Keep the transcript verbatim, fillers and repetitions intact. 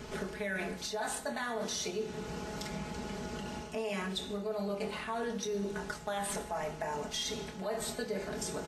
preparing just the balance sheet, and we're going to look at how to do a classified balance sheet. What's the difference with